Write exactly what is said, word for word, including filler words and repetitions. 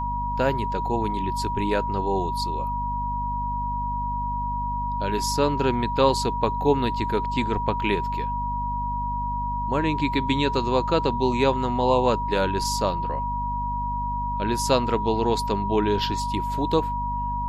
Тани такого нелицеприятного отзыва. Алессандро метался по комнате, как тигр по клетке. Маленький кабинет адвоката был явно маловат для Алессандро. Алессандро был ростом более шести футов,